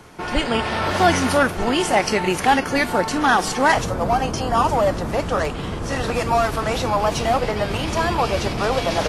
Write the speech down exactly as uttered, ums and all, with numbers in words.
Completely. Looks like some sort of police activity's kind of cleared for a two-mile stretch from the one eighteen all the way up to Victory. As soon as we get more information, we'll let you know. But in the meantime, we'll get you through with another